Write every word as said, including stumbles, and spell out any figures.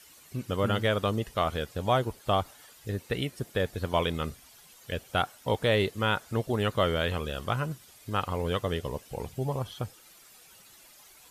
Me voidaan mm. kertoa, mitkä asiat se vaikuttaa, ja sitten itse teette sen valinnan, että okei, mä nukun joka yö ihan liian vähän, mä haluan joka viikonloppu olla humalassa.